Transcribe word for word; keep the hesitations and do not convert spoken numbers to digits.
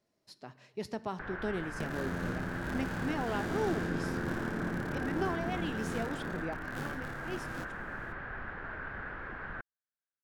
jos tapahtuu todellisia voittoja. Me, me ollaan ruumis. Emme me ole erillisiä uskovia. Me olemme Kristus.